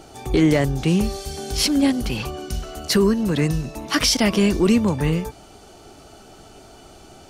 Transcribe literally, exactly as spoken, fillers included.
일 년 뒤, 십 년 뒤 좋은 물은 확실하게 우리 몸을